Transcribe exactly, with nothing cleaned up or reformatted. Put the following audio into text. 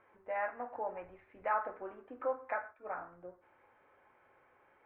interno come diffidato politico catturando.